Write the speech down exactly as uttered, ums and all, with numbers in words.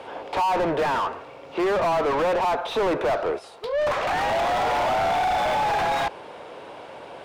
tie them down. Here are the Red Hot Chili Peppers.